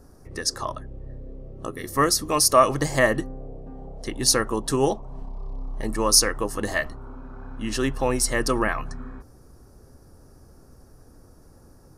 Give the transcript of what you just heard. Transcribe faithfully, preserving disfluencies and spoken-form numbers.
this color. Okay, first we're going to start with the head. Take your circle tool and draw a circle for the head. Usually ponies' heads are round.